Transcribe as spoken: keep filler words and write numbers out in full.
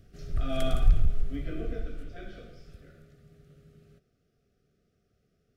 Uh, we can look at the potentials here.